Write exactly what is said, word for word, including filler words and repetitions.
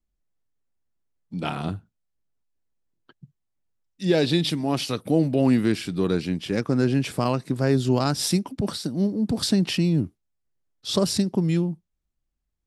Dá. E a gente mostra quão bom investidor a gente é quando a gente fala que vai zoar cinco por cento, um, um porcentinho. Só cinco mil.